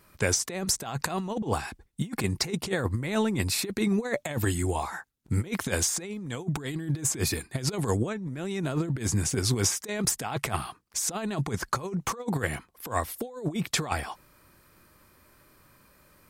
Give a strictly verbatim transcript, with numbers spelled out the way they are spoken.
The Stamps dot com mobile app. You can take care of mailing and shipping wherever you are. Make the same no-brainer decision as over one million other businesses with Stamps dot com. Sign up with code PROGRAM for a four-week trial.